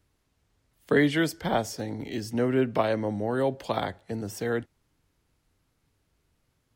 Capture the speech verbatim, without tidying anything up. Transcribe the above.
Frazier's passing is noted by a memorial plaque in the Saratoga